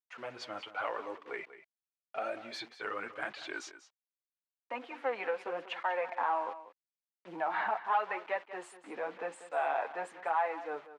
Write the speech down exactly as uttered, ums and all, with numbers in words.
tremendous amounts of power locally uh, and use it to their own advantages. Thank you for, you know, sort of charting out, you know, how, how they get this, you know, this uh, this guise of